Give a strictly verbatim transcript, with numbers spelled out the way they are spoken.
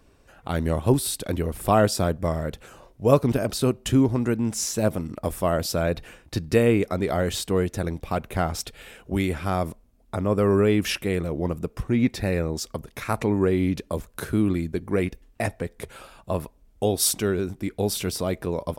I'm your host and your Fireside Bard. Welcome to episode two hundred seven of Fireside. Today on the Irish Storytelling Podcast, we have another Raibh-Scéala, one of the pre-tales of the cattle raid of Cooley, the great epic of Ulster, the Ulster cycle of